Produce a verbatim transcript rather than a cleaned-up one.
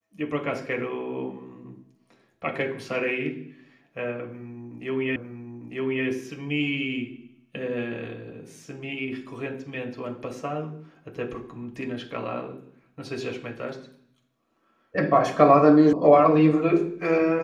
Eu por acaso quero, pá, quero começar a ir. Um, eu ia, eu ia semi, uh, semi recorrentemente o ano passado, até porque me meti na escalada. Não sei se já experimentaste. É pá, escalada mesmo ao ar livre, uh,